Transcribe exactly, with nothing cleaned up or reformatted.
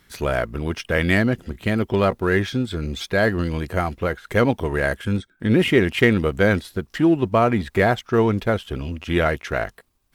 lab, in which dynamic mechanical operations and staggeringly complex chemical reactions initiate a chain of events that fuel the body's gastrointestinal G I tract.